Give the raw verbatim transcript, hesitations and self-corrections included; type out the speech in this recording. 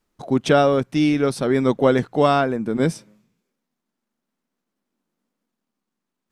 escuchado estilos, sabiendo cuál es cuál, ¿entendés?